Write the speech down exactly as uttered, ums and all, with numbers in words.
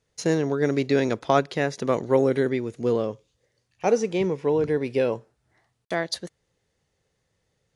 And we're going to be doing a podcast about roller derby with Willow. How does a game of roller derby go? Starts with